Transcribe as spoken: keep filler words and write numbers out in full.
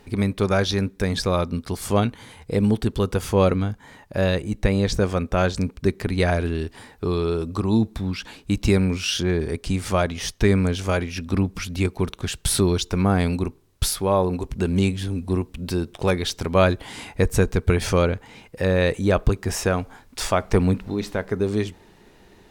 Basicamente toda a gente tem instalado no telefone, é multiplataforma uh, e tem esta vantagem de poder criar uh, grupos e temos uh, aqui vários temas, vários grupos de acordo com as pessoas também, um grupo pessoal, um grupo de amigos, um grupo de colegas de trabalho, etcétera para aí fora, uh, e a aplicação de facto é muito boa e está cada vez